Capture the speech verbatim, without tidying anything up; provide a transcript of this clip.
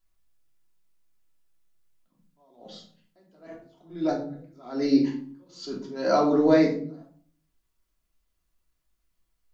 خلاص، أنت ركّز، كل اللي هتركّز عليه قصة أو رواية